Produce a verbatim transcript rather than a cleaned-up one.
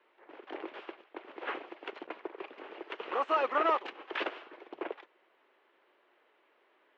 Бросаю гранату!